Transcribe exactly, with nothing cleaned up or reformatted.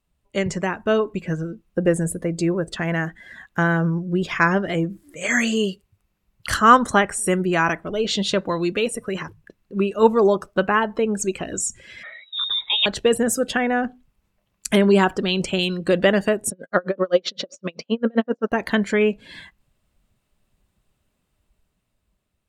into that boat because of the business that they do with China. Um, we have a very complex symbiotic relationship where we basically have, we overlook the bad things because much business with China, and we have to maintain good benefits or good relationships to maintain the benefits with that country.